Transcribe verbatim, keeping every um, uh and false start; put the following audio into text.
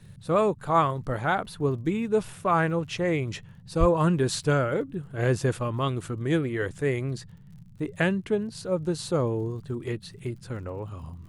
So calm, perhaps, will be the final change, so undisturbed, as if among familiar things, the entrance of the soul to its eternal home.